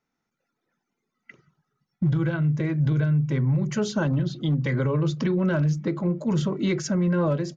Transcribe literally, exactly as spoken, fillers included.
Durante durante muchos años integró los tribunales de concurso y examinadores